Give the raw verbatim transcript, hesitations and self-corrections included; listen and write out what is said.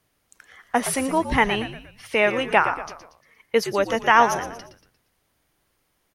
A single penny, fairly got, is worth a thousand.